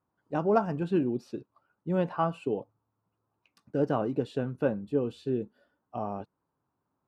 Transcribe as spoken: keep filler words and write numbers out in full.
亚伯拉罕就是如此，因为他所得到一个身份就是啊、呃，